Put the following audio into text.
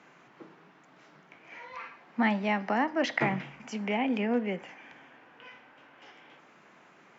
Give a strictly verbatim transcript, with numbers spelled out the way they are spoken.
моя бабушка тебя любит